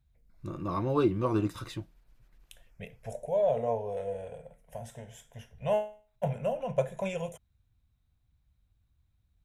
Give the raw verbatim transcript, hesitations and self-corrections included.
Normalement, ouais, il meurt de l'extraction. Mais pourquoi alors euh, Enfin, ce que, ce que je- Non, non, non, pas que quand il recrute.